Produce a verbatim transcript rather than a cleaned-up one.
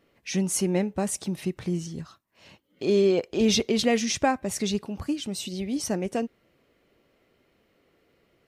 je ne sais même pas ce qui me fait plaisir. Et, et, je, et je la juge pas parce que j'ai compris, je me suis dit oui, ça m'étonne.